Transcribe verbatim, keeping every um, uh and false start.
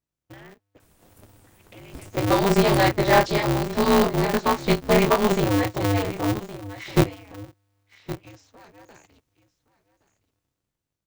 Esse Igualuzinho, né? Que já tinha muito, muito conflito com o Igualuzinho, né? Com o Igualuzinho, né?